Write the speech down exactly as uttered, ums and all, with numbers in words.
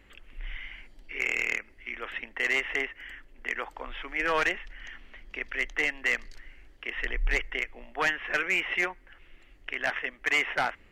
eh, y los intereses de los consumidores, que pretenden que se le preste un buen servicio, que las empresas